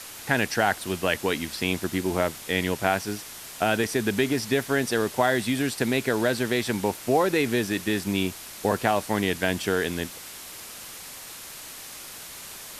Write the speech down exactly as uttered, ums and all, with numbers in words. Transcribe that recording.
kind of tracks with like what you've seen for people who have annual passes. Uh, they said the biggest difference, it requires users to make a reservation before they visit Disney or California Adventure in the